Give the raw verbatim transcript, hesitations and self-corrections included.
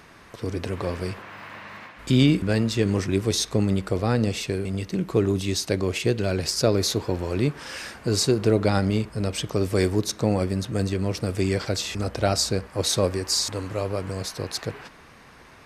drogowej. I będzie możliwość skomunikowania się nie tylko ludzi z tego osiedla, ale z całej Suchowoli z drogami, na przykład wojewódzką, a więc będzie można wyjechać na trasę Osowiec, Dąbrowa Białostocka.